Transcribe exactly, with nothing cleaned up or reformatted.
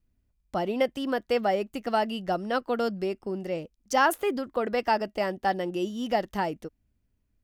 ಪರಿಣತಿ ಮತ್ತೆ ವೈಯಕ್ತಿಕವಾಗಿ ಗಮನ ಕೊಡೋದ್ ಬೇಕೂಂದ್ರೆ ಜಾಸ್ತಿ ದುಡ್ಡ್ ಕೊಡ್ಬೇಕಾಗತ್ತೆ ಅಂತ ನಂಗೆ ಈಗ್ ಅರ್ಥ ಆಯ್ತು.